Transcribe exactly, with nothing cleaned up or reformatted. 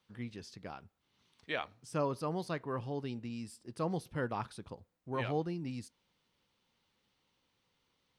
egregious to God. Yeah. So it's almost like we're holding these, it's almost paradoxical. We're yeah. holding these